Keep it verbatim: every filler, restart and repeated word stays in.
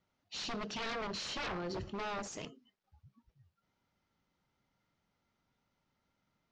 She became in charge of nursing.